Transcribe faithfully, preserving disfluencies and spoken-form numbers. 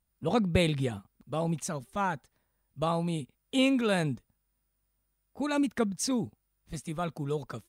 לא רק בלגיה, באו מצרפת, באו מאנגלנד. כולם התקבצו. פסטיבל קולורקה